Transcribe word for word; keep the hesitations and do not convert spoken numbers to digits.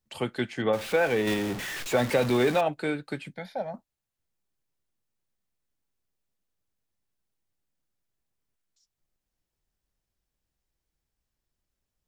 truc que tu vas faire et c'est un cadeau énorme que, que tu peux faire, hein.